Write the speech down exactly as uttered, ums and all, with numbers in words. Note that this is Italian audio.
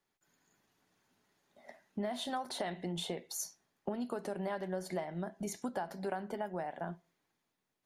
National Championships, unico torneo dello slam disputato durante la guerra.